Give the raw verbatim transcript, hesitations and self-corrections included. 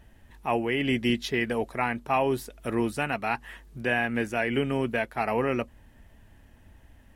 او ویلي دي چې د اوکراین پاوز روزنه به د میزایلونو د کارولو